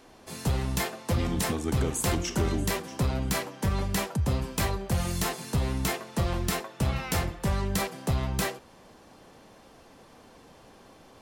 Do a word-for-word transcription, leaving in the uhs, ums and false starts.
минус на заказ точка ру.